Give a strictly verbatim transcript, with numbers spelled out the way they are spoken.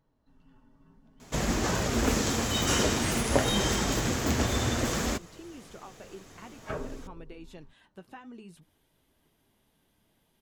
Continues to offer inadequate accommodation. The families